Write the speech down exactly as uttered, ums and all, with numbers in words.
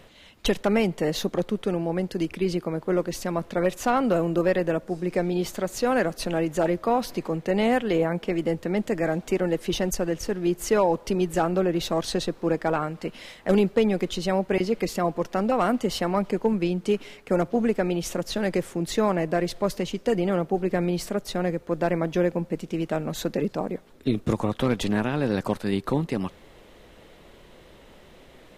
Certamente, soprattutto in un momento di crisi come quello che stiamo attraversando, è un dovere della pubblica amministrazione razionalizzare i costi, contenerli e anche evidentemente garantire un'efficienza del servizio ottimizzando le risorse seppure calanti. È un impegno che ci siamo presi e che stiamo portando avanti, e siamo anche convinti che una pubblica amministrazione che funziona e dà risposte ai cittadini è una pubblica amministrazione che può dare maggiore competitività al nostro territorio. Il procuratore generale della Corte dei Conti ha